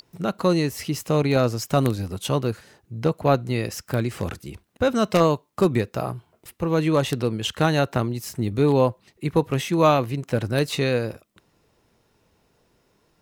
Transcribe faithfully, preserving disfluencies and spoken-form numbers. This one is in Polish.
Na koniec historia ze Stanów Zjednoczonych, dokładnie z Kalifornii. Pewna to kobieta wprowadziła się do mieszkania, tam nic nie było i poprosiła w internecie